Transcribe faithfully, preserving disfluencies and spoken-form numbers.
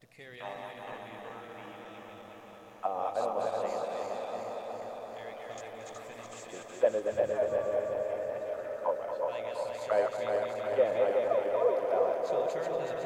to carry out the uh, I don't want to say it. Eric Craig was finished. Send it, send it, send it. Oh, I guess. Right, right. Again, again. So the turtle is